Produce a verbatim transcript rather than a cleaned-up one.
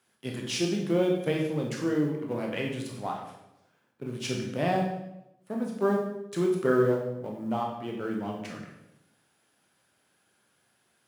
If it should be good, faithful, and true, it will have ages of life. But if it should be bad, from its birth to its burial will not be a very long journey.